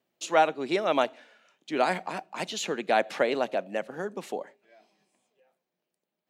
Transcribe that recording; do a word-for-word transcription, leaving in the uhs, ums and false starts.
radical healing. I'm like, dude, I, I, I just heard a guy pray like I've never heard before.